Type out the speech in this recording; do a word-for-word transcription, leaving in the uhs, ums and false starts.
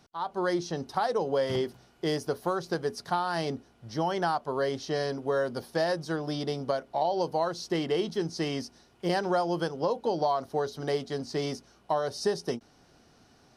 Operation Tidal Wave is the first of its kind joint operation where the feds are leading, but all of our state agencies and relevant local law enforcement agencies are assisting.